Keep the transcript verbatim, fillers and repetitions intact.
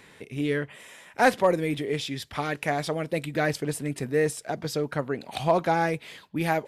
here as part of the Major Issues podcast. I want to thank you guys for listening to this episode covering Hawkeye. We have